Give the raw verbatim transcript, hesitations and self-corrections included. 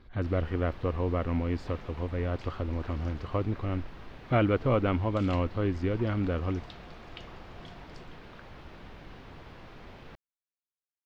از برخی رفتارها و برنامه‌های استارتاپ‌ها و یا حتی خدمات آنها انتقاد می‌کنند و البته آدم‌ها و نهادهای زیادی هم در حال